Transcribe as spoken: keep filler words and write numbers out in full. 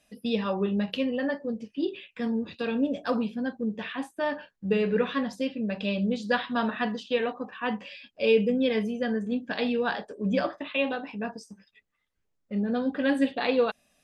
فيها والمكان اللي أنا كنت فيه كانوا محترمين أوي، فأنا كنت حاسة ب براحة نفسية في المكان، مش زحمة، ما حدش ليه علاقة بحد، آآ الدنيا لذيذة، نازلين في أي وقت، ودي أكتر حاجة بقى باحبها في السفر، إن أنا ممكن أنزل في أي وقت.